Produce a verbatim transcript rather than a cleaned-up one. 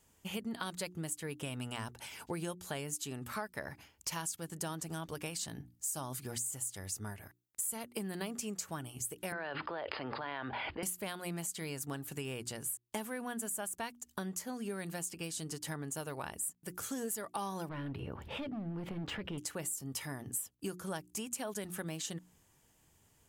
Hidden Object Mystery Gaming app, where you'll play as June Parker, tasked with a daunting obligation: solve your sister's murder. Set in the nineteen twenties, the era of glitz and glam, this family mystery is one for the ages. Everyone's a suspect until your investigation determines otherwise. The clues are all around you, hidden within tricky twists and turns. You'll collect detailed information